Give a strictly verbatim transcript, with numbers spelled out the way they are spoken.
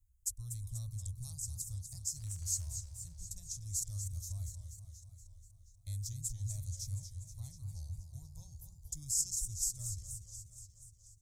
burning carbon deposits from exiting the saw and potentially starting a fire. Engines will have a choke, primer bulb, or both to assist with starting.